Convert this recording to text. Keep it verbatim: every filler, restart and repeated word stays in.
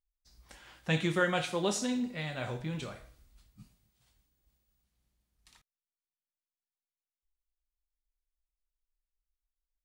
Thank you very much for listening, and I hope you enjoy.